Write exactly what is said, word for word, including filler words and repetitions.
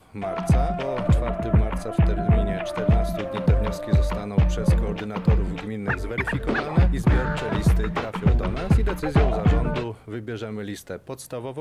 marca. Po czwartego marca w terminie czternastu dni te wnioski zostaną przez koordynatorów gminnych zweryfikowane i zbiorcze listy trafią do nas i decyzją zarządu wybierzemy listę podstawową.